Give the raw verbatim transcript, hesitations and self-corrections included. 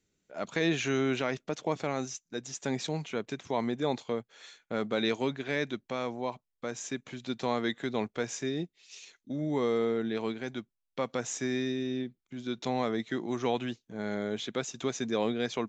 Après, je j'arrive pas trop à faire la, la distinction. Tu vas peut-être pouvoir m'aider entre euh, bah, les regrets de pas avoir passé plus de temps avec eux dans le passé ou euh, les regrets de pas passer plus de temps avec eux aujourd'hui. Euh, je sais pas si toi, c'est des regrets sur le